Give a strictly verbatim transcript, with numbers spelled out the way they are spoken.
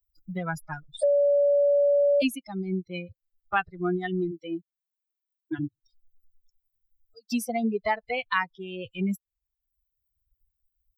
devastados. Físicamente, patrimonialmente. Hoy quisiera invitarte a que en este